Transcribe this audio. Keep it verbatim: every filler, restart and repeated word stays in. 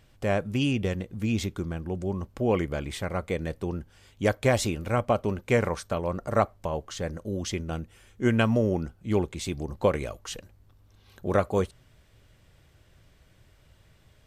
Tämä viiden viisikymmentäluvun puolivälissä rakennetun ja käsin rapatun kerrostalon rappauksen, uusinnan ynnä muun julkisivun korjauksen. Urakoitsija